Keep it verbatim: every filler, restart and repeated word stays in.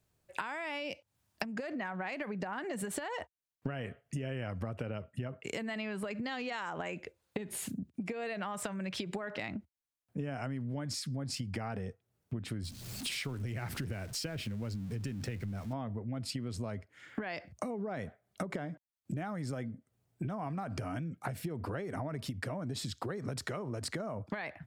all right, I'm good now, right? Are we done? Is this it? Right. Yeah. Yeah. I brought that up. Yep. And then he was like, no, yeah, like it's good. And also I'm going to keep working. Yeah. I mean, once, once he got it, which was shortly after that session, it wasn't, it didn't take him that long, but once he was like, right. Oh, right. Okay. Now he's like, no, I'm not done. I feel great. I want to keep going. This is great. Let's go. Let's go. Right.